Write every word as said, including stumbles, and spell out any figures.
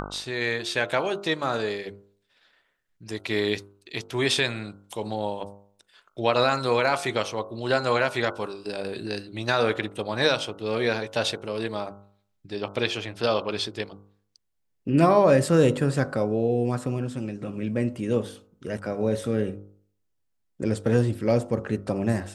se, se acabó el tema de, de que est- estuviesen como guardando gráficas o acumulando gráficas por la- el minado de criptomonedas, o todavía está ese problema de los precios inflados por ese tema. No, eso de hecho se acabó más o menos en el dos mil veintidós y acabó eso de, de los precios inflados por criptomonedas.